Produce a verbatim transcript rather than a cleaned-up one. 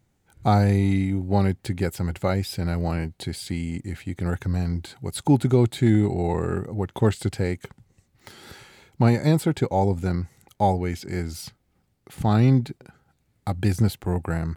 I wanted to get some advice, and I wanted to see if you can recommend what school to go to or what course to take. My answer to all of them always is find a business program